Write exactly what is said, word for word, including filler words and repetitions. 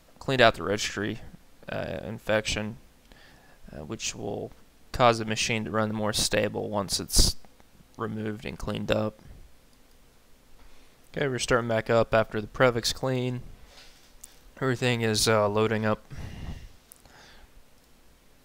cleaned out the registry uh, infection, uh, which will cause the machine to run more stable once it's removed and cleaned up. Okay, we're starting back up after the Previx clean. Everything is uh, loading up.